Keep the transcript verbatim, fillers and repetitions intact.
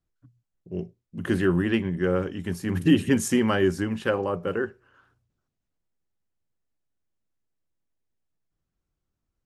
Well, because you're reading, uh, you can see you can see my Zoom chat a lot better.